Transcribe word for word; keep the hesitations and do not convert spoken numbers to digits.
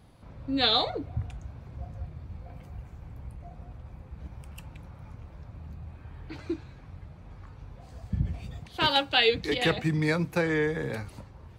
No? Fala, pai, o que é? É que a pimenta é